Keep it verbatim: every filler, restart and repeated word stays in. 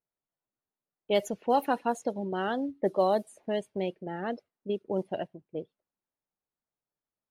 Der zuvor verfasste Roman "The Gods First Make Mad" blieb unveröffentlicht.